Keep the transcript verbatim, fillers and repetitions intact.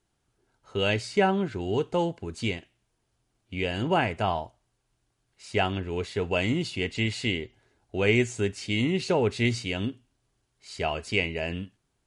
何香如都不见？员外道：香如是文学之士，唯此禽兽之行，小贱人